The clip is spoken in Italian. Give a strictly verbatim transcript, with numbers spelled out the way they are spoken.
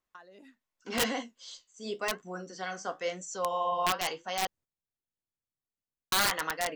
Sì, poi appunto, cioè non so, penso magari fai la magari